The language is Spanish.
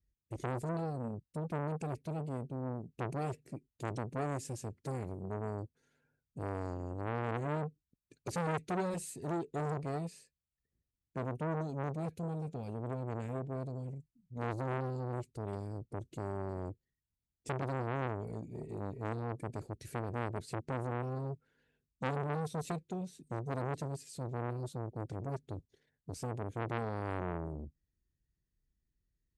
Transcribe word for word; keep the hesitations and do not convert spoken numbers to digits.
Es que en el fondo tú te inventas la historia que tú, tú puedes, que tú puedes aceptar, ¿no? Eh, o sea, la historia es, es, es lo que es, pero tú no, no puedes tomarla toda. Yo creo que nadie puede tomar los dos lados de la historia, porque siempre tengo uno, el, el, el lado que te justifica todo, pero siempre los dos lados, los dos lados son ciertos, y bueno, muchas veces esos dos lados son contrapuestos. No sé, por ejemplo,